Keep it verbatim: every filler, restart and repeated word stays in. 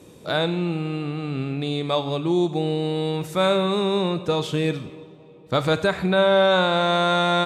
أني مغلوب فانتصر ففتحنا